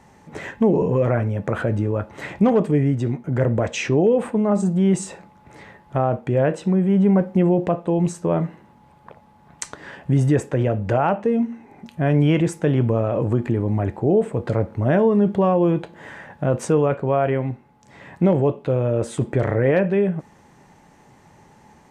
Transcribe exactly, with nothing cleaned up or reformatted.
Ну, ранее проходила. Ну, вот мы видим Горбачев у нас здесь. Опять мы видим от него потомство. Везде стоят даты нереста, либо выклева мальков. Вот редмелоны плавают, целый аквариум. Ну, вот суперреды.